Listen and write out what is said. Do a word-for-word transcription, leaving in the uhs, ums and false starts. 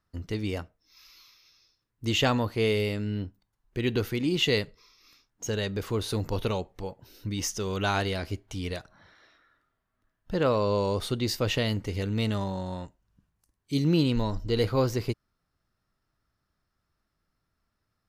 via. Diciamo che mh, periodo felice sarebbe forse un po' troppo, visto l'aria che tira, però soddisfacente che almeno il minimo delle cose che